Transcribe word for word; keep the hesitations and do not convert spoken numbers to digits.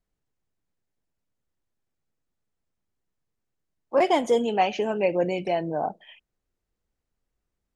我也感觉你蛮适合美国那边的。